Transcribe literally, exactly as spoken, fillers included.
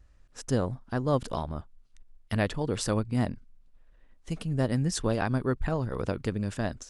Still, I loved Alma, and I told her so again, thinking that in this way I might repel her without giving offense.